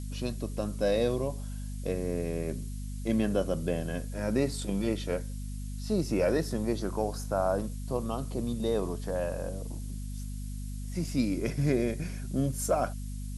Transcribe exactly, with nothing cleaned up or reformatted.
centottanta euro e, e mi è andata bene. E adesso invece, sì, sì, adesso invece costa intorno anche a mille euro, cioè, sì, sì, un sacco.